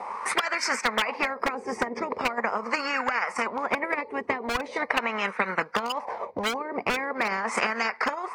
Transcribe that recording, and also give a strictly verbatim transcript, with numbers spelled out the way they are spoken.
weather system right here across the central part of the U S It will interact with that moisture coming in from the Gulf, warm air mass, and that cold